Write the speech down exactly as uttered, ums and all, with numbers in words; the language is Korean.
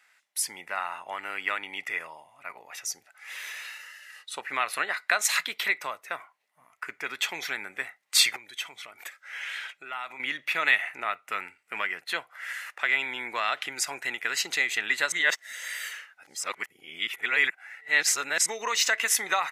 없습니다. 어느 연인이 되어 라고 하셨습니다. 소피 마르소는 약간 사기 캐릭터 같아요. 그때도 청순했는데 지금도 청순합니다. 라붐 일 편에 나왔던 음악이었죠. 박영민님과 김성태님께서 신청해 주신 리차드 곡으로 시작했습니다.